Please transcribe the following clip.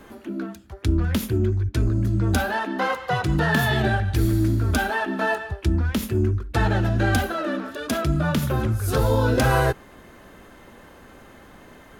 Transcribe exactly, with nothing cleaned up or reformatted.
Solar.